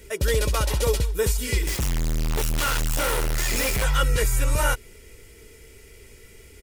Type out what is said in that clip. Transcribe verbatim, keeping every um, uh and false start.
Hey Green, I'm about to go, let's get it. It's my turn, nigga, I'm next in line.